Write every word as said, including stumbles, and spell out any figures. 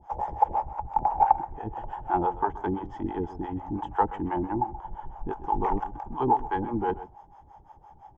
And the first thing you see is the instruction manual. It's a little, little thin, but